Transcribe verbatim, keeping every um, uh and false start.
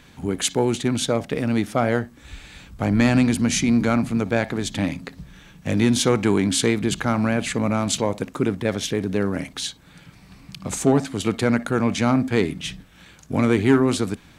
who exposed himself to enemy fire by manning his machine gun from the back of his tank, and in so doing saved his comrades from an onslaught that could have devastated their ranks. A fourth was Lieutenant Colonel John Page, one of the heroes of the